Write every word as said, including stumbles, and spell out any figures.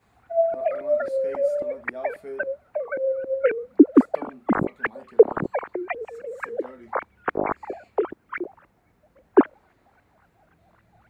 I want the skates, still want the outfit. Just don't fucking like it. It's, it's so dirty.